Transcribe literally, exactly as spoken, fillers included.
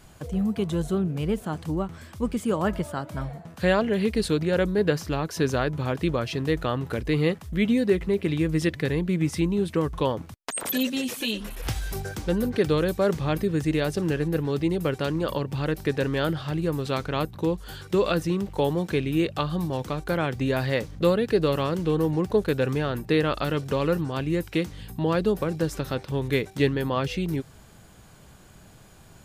चाहती हूँ कि जो जुल्म मेरे साथ हुआ वो किसी और के साथ ना हो। ख्याल रहे कि सऊदी अरब में दस लाख से ज्यादा भारतीय बाशिंदे काम करते हैं। वीडियो देखने के लिए विजिट करें B B C news dot com. B B C London के दौरे पर भारतीय वज़ीर आज़म नरेंद्र मोदी ने बरतानिया और भारत के दरमियान हालिया मुज़ाकरात को दो अजीम कौमों के लिए अहम मौका करार दिया है। दौरे के दौरान दोनों मुल्कों के दरमियान तेरह अरब डॉलर मालियत के मुआहदों पर दस्तखत होंगे, जिनमें माशी